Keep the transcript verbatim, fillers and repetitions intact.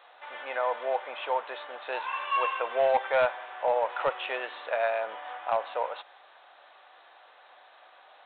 you know, walking short distances with the walker or crutches. Um, I'll sort of